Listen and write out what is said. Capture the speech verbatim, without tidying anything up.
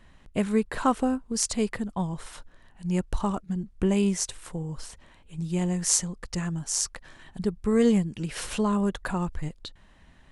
Every cover was taken off, and the apartment blazed forth in yellow silk damask and a brilliantly flowered carpet.